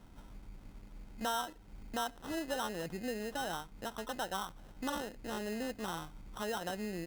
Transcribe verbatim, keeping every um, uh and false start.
แล้วแล้วพูดเวลาเหนือทิศนึงไม่ใช่เหรอแล้วเขาก็แบบว่าไม่งานมันมืดมาเขาอยากได้ที่นี้